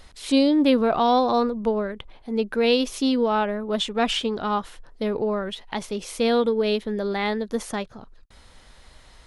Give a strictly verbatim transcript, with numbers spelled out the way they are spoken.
Soon they were all on board, and the grey sea water was rushing off their oars as they sailed away from the land of the Cyclops.